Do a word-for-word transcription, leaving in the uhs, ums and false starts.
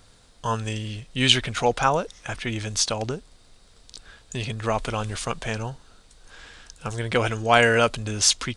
on the user control palette after you've installed it. Then you can drop it on your front panel. I'm going to go ahead and wire it up into this pre